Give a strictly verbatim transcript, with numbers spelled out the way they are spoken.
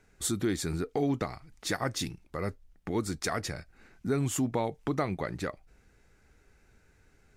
是对婶婶殴打夹紧，把她脖子夹起来，扔书包，不当管教。